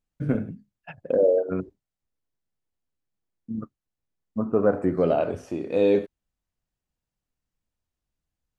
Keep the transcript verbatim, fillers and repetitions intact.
Eh, molto particolare, sì. E